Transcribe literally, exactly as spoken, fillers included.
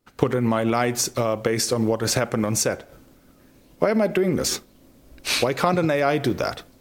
put in my lights uh, based on what has happened on set. Why am I doing this? Why can't an A I do that?